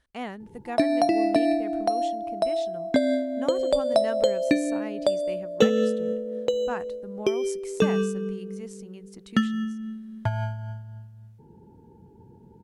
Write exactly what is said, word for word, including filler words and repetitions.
and the government will make their promotion conditional not upon the number of societies they have registered, but the moral success of the existing institutions.